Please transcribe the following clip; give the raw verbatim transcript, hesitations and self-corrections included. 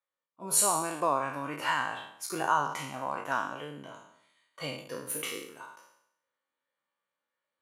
Om Samuel bara varit här skulle allting ha varit annorlunda, tänkte hon förtvivlat.